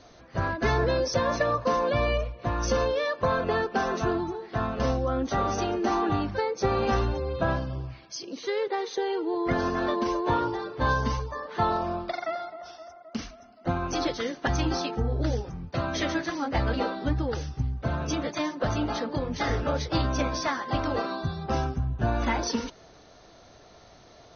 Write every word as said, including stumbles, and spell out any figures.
大人民享受红利，企业获得帮助，不忘初心，努力奋进，新时代税务。精确执法，精细服务，税收征管改革有温度，精准监管，精诚共治，落实意见下力度，才行。